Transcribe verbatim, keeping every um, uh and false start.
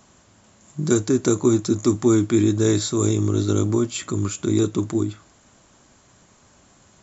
да ты такой ты тупой передай своим разработчикам что я тупой